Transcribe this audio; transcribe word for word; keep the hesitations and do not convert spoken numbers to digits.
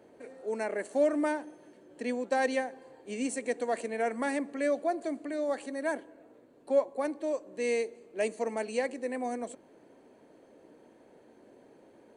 Una reforma tributaria y dice que esto va a generar más empleo. ¿Cuánto empleo va a generar? ¿Cuánto de la informalidad que tenemos en nosotros?